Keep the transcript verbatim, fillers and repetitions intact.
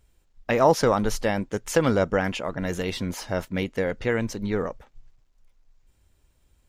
I also understand that similar branch organizations have made their appearance in Europe.